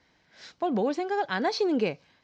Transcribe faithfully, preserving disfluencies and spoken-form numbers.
뭘 먹을 생각을 안 하시는 게